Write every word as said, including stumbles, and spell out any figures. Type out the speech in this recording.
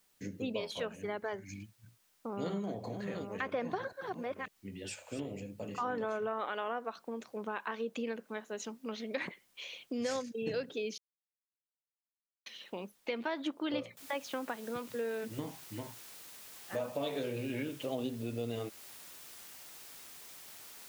Je peux Oui, bien pas sûr, c'est la base. Non, non, non, quand même, moi Ah, j'aime t'aimes pas? pas mais t'as- Mais bien sûr que non, j'aime pas les Oh films là d'action. là, alors là, par contre, on va arrêter notre conversation. Non, je rigole. Non, mais ok. je- Bon, T'aimes pas du coup les Ouais. films d'action, par exemple euh, Non, non. Bah, pareil que j'ai juste envie de donner un